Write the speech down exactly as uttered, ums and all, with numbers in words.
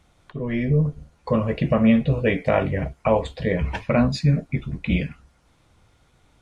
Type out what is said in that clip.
Construido con los equipamientos de Italia, Austria, Francia y Turquía.